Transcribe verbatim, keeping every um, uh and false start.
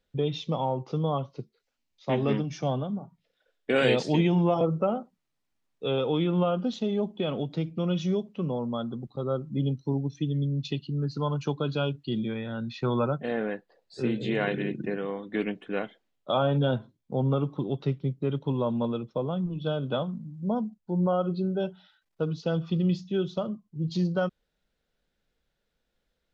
beş mi altı mı artık Hı hı. salladım şu an ama Yo, e, o eski. yıllarda e, o yıllarda şey yoktu yani o teknoloji yoktu normalde. Bu kadar bilim kurgu filminin çekilmesi bana çok acayip geliyor yani şey olarak. Evet. E, C G I dedikleri o görüntüler. aynen onları ku- o teknikleri kullanmaları falan güzeldi ama bunun haricinde tabii sen film istiyorsan hiç izlenmeyen